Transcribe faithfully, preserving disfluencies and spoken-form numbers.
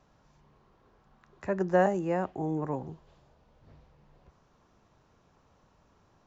когда я умру